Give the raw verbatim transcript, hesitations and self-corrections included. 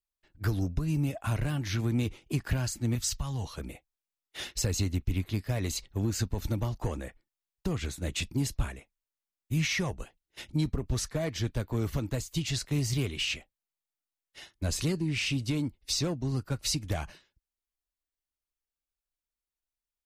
голубыми, оранжевыми и красными всполохами. Соседи перекликались, высыпав на балконы. Тоже, значит, не спали. Еще бы! Не пропускать же такое фантастическое зрелище! На следующий день все было как всегда.